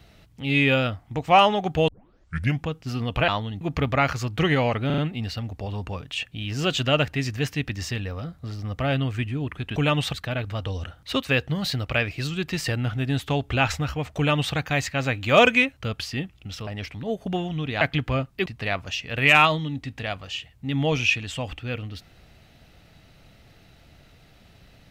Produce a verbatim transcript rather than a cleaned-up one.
И а, буквално го ползвам един път, за да направя, го пребраха за другия орган и не съм го ползвал повече. И излиза, че дадах тези двеста и петдесет лева, за да направя едно видео, от което коляно с разкарах два долара. Съответно, си направих изводите, седнах на един стол, пляснах в коляно с ръка и си казах: Георги, тъп си, мисля, е нещо много хубаво, но реално клипа е, ти трябваше. Реално не ти трябваше. Не можеше ли софтуерно да...